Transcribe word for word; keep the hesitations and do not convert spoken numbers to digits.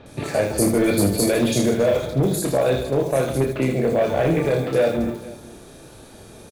Die Zeit zum Bösen, zum Menschen gehört. Muss Gewalt notfalls mit Gegengewalt eingedämmt werden?